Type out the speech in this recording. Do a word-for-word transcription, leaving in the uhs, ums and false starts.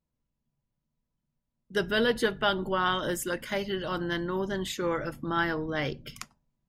The village of Bungwahl is located on the northern shore of Myall Lake.